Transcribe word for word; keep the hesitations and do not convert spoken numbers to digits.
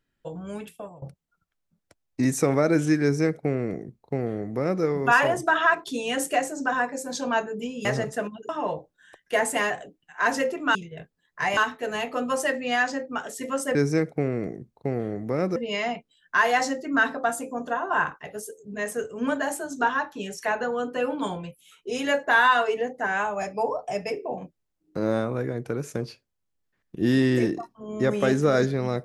Muito forró. E são várias ilhas né, com, com banda ou Várias só? barraquinhas, que essas barracas são chamadas de ilha, a gente Aham. chama de forró. Que assim, a, a gente marca. Aí marca, né? Quando você vier, a gente, ma- se você Ilhazinha com, com banda? vier, aí a gente marca para se encontrar lá. Aí você- nessa, uma dessas barraquinhas, cada uma tem um nome. Ilha tal, ilha tal. É bom, é bem bom. Ah, legal, interessante. Tem E, e a pamonha, tem paisagem lá,